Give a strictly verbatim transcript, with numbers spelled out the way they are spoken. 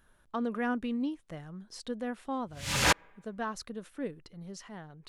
On the ground beneath them stood their father, with a basket of fruit in his hand.